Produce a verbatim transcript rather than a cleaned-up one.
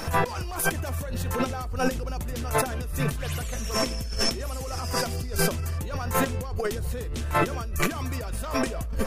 One must get a friendship. When I laugh, when I link up, when I play no time, you think flex I can for me. Yeah, man, all I have to say, so. Yeah, man, Zimbabwe, you say. Yeah, man, Gambia, Zambia.